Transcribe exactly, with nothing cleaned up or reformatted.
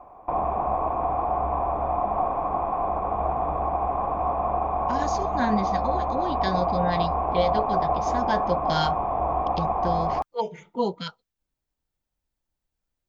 ああ、そうなんですね。お大分の隣ってどこだっけ？佐賀とか、えっと、福岡、福岡。